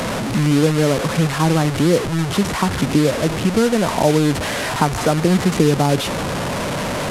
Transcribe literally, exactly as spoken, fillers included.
you and you're like, okay, how do I do it? You just have to do it. Like, people are going to always have something to say about you.